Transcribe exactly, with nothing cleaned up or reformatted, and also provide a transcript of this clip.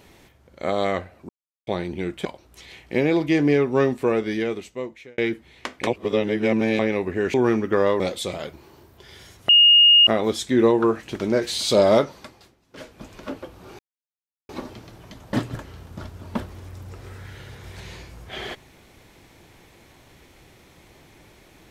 uh, plane here too. And it'll give me a room for the other spoke shave. But then they've got me over here, still room to grow that side. All right, let's scoot over to the next side.